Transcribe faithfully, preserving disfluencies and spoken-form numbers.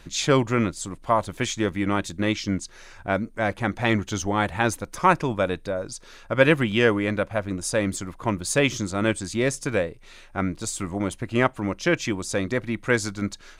children. It's sort of part officially of the United Nations um, uh, campaign, which is why it has the title that it does. Uh, but every year we end up having the same sort of conversations. I noticed yesterday, um, just sort of almost picking up from what Churchill was saying, Deputy President